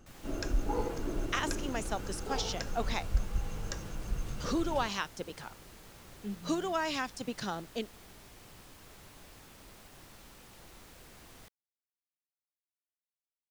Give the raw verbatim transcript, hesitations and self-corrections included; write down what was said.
asking myself this question, okay, who do I have to become? Mm-hmm. Who do I have to become in